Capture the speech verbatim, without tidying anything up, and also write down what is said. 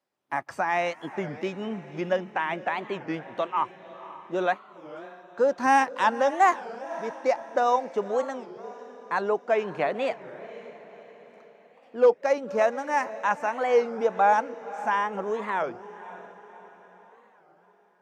à sai tình tin vì nâng tài tài tình tin toàn ọ vô lấy cứ tha à nâng á vì tiện tông cho mũi nâng à lô cây khẽ nè lô cây khẽ nâng á à sáng lên việc bán sang rúi hào